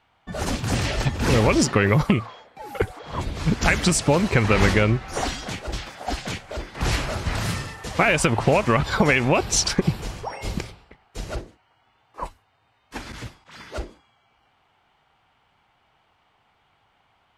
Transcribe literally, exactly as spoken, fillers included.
Yeah, what is going on? Time to spawn camp them again. Why, I just have a quad run? Wait, what?